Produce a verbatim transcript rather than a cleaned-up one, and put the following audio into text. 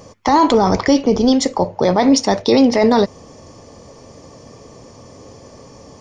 Täna tulevad kõik need inimesed kokku ja valmistavad Kevin Rennole